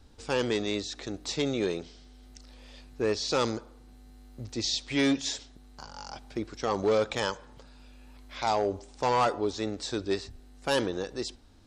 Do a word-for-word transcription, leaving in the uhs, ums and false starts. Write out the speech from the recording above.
famine is continuing. There's some dispute. Uh, people try and work out how far it was into this famine. At this